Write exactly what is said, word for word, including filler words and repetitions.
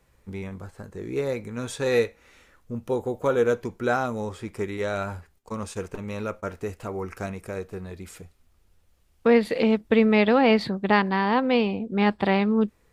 Bien, bastante bien. No sé un poco cuál era tu plan o si querías conocer también la parte esta volcánica de Tenerife. Pues eh, primero eso, Granada me, me atrae mucho.